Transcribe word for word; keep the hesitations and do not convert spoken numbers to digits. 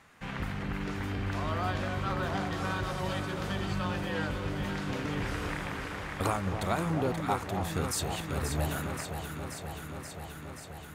Rang dreihundertachtundvierzig bei den Männern.